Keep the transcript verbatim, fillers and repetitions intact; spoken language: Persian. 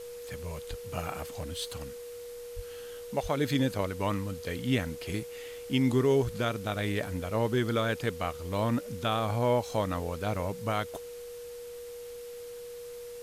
ارتباط با افغانستان. مخالفین طالبان مدعی‌اند که این گروه در دره اندراب ولایت بغلان ده‌ها خانواده را به